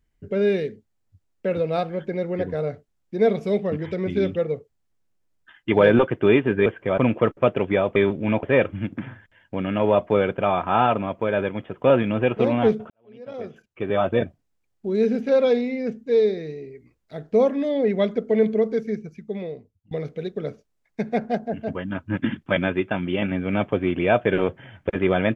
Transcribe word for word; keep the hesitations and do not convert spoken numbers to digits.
puede perdonar, no tener buena Sí. cara. Tiene razón, Juan, yo también estoy de Sí. acuerdo. Igual es lo que tú dices, es que va con un cuerpo atrofiado que uno hacer. Uno no va a poder trabajar, no va a poder hacer muchas cosas y no ser solo No, una pues cosa bonita, pues, pudieras, ¿qué se va a hacer? pudiese ser ahí este actor, ¿no? Igual te ponen prótesis, así como, como en las películas. Bueno, bueno, sí también es una posibilidad, pero pues igualmente